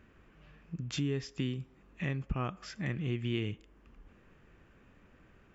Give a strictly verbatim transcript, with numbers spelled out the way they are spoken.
G S T N Parks and A V A